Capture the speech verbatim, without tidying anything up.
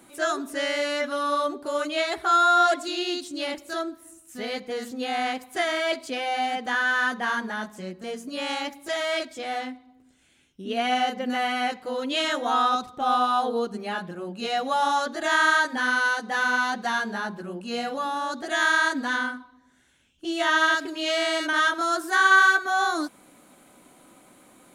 Chcący w konie chodzić nie chcą, cytyz nie chcecie, dada na cytyz nie chcecie. Jedne kunie od południa, drugie od rana, dada na drugie od rana. Jak mnie mamo za mąż